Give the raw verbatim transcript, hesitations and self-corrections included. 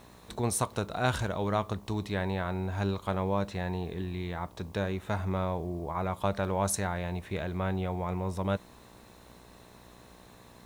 تكون سقطت آخر أوراق التوت يعني عن هالقنوات يعني اللي عم تدعي فهمها وعلاقاتها الواسعة يعني في ألمانيا ومع المنظمات